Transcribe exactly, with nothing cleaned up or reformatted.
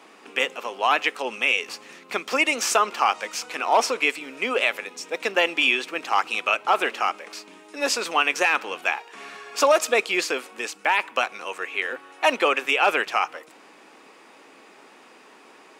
bit of a logical maze. Completing some topics can also give you new evidence that can then be used when talking about other topics, and this is one example of that. So let's make use of this back button over here and go to the other topic.